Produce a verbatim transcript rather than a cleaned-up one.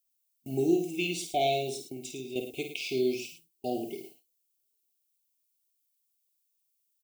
move these files into the Pictures folder.